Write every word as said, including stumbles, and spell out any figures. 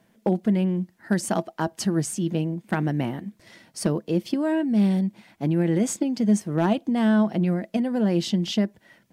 opening herself up to receiving from a man. So if you are a man and you are listening to this right now and you are in a relationship,